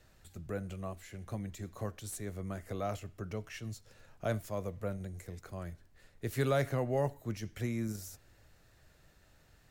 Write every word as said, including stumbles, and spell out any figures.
The Brendan Option, coming to you courtesy of Immaculata Productions. I'm Father Brendan Kilcoyne. If you like our work, would you please